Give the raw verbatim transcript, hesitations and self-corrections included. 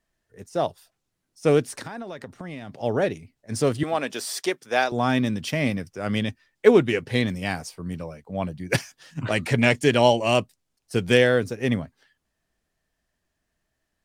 itself. So it's kind of like a preamp already. And so if you want to just skip that line in the chain, if I mean, it, it would be a pain in the ass for me to like want to do that, like connect it all up to there. And so anyway,